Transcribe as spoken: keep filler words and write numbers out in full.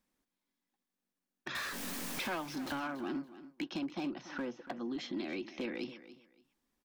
Charles Darwin became famous for his evolutionary theory.